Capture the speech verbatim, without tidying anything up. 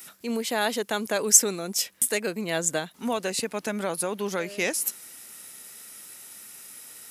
i musiała się tamta usunąć z tego gniazda. Młode się potem rodzą, dużo ich jest?